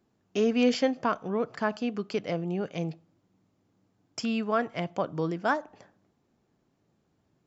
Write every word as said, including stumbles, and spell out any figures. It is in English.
Aviation Park Road, Kaki Bukit Avenue and T One Airport Boulevard